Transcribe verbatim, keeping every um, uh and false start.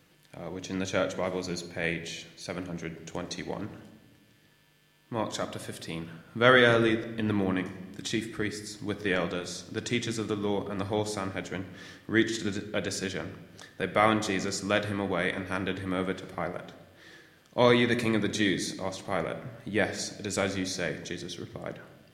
uh, which in the Church Bibles is page seven hundred twenty-one. Mark chapter fifteen. Very early in the morning, the chief priests with the elders, the teachers of the law, and the whole Sanhedrin reached a decision. They bound Jesus, led him away, and handed him over to Pilate. "Are you the king of the Jews?" asked Pilate. "Yes, it is as you say," Jesus replied.